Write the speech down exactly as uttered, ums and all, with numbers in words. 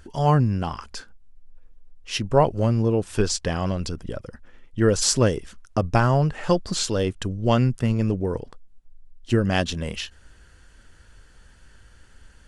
are not. She brought one little fist down onto the other. You're a slave, a bound, helpless slave to one thing in the world, your imagination.